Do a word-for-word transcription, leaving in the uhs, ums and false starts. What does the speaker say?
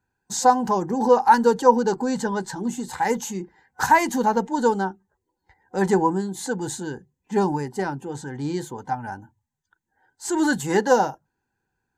商讨如何按照教会的规程和程序采取开除他的步骤呢？而且我们是不是认为这样做是理所当然呢？是不是觉得